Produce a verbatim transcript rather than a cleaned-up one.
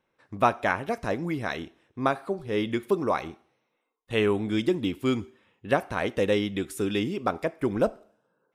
và cả rác thải nguy hại mà không hề được phân loại. Theo người dân địa phương, rác thải tại đây được xử lý bằng cách chôn lấp.